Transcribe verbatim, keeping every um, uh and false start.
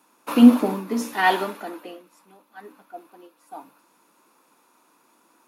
Pinkfong, this album contains no unaccompanied songs.